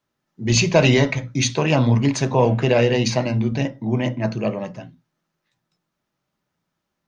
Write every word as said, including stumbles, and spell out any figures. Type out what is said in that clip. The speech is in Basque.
Bisitariek historian murgiltzeko aukera ere izanen dute gune natural honetan.